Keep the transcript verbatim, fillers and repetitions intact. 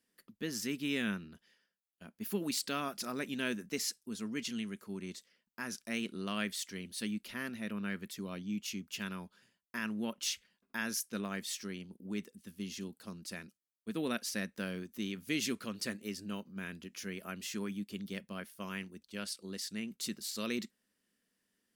Bezigian. Uh, before we start, I'll let you know that this was originally recorded as a live stream, so you can head on over to our YouTube channel and watch as the live stream with the visual content. With all that said, though, the visual content is not mandatory. I'm sure you can get by fine with just listening to the solid